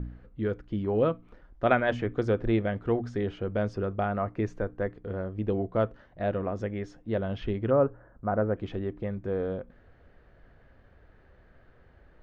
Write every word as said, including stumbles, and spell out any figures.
jött ki jól. Talán elsők között Ravencrox és benszülött bánnal készítettek videókat erről az egész jelenségről. Már ezek is egyébként